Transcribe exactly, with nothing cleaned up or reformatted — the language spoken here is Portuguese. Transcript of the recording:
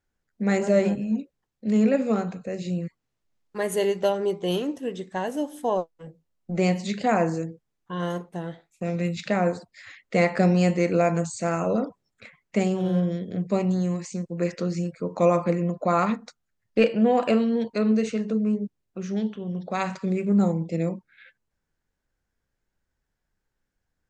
Mas Aham. aí nem levanta, tadinho. Mas ele dorme dentro de casa ou fora? Dentro de casa. Ah, tá. Dorme dentro de casa. Tem a caminha dele lá na sala. Tem Ah, um, um paninho, assim, um cobertorzinho que eu coloco ali no quarto. E não, eu não, eu não deixo ele dormir junto no quarto comigo, não, entendeu?